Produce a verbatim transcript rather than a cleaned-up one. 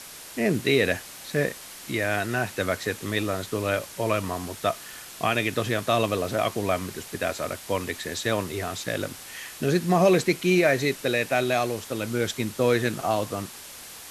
En tiedä. Se jää nähtäväksi, että millainen se tulee olemaan, mutta ainakin tosiaan talvella se akulämmitys pitää saada kondikseen. Se on ihan selvä. No sitten mahdollisesti Kia esittelee tälle alustalle myöskin toisen auton,